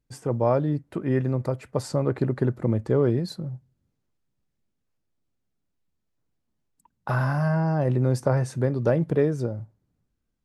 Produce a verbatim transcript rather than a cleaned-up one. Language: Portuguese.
esse trabalho e, tu- e ele não tá te passando aquilo que ele prometeu, é isso? Ah, ele não está recebendo da empresa.